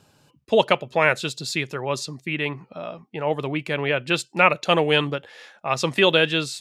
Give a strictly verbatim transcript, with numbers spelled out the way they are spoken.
pull a couple plants just to see if there was some feeding. Uh, you know, over the weekend we had just not a ton of wind, but uh, some field edges